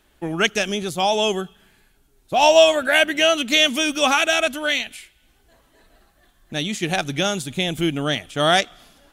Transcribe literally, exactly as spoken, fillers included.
Well, Rick, that means it's all over. It's all over. Grab your guns and canned food. Go hide out at the ranch. Now, you should have the guns, the canned food, and the ranch, all right?